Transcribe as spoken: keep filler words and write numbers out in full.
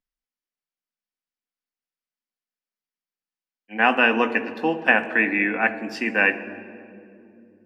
Now that I look at the toolpath preview, I can see that